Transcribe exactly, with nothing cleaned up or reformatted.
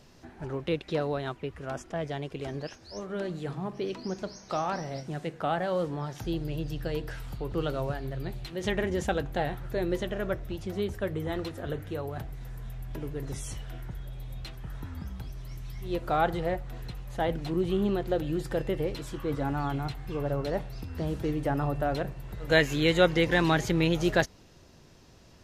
Rotate किया हुआ यहाँ पे एक रास्ता है जाने के लिए अंदर। और यहाँ पे एक मतलब कार है, यहाँ पे कार है और महर्षि मेही जी का एक फ़ोटो लगा हुआ है अंदर में। एम्बेसडर जैसा लगता है, तो एम्बेसडर है बट पीछे से इसका डिज़ाइन कुछ अलग किया हुआ है। Look at this. ये कार जो है शायद गुरुजी ही मतलब यूज़ करते थे, इसी पे जाना आना वगैरह वगैरह, कहीं पे भी जाना होता अगर। गाइस ये जो आप देख रहे हैं महर्षि मेही जी का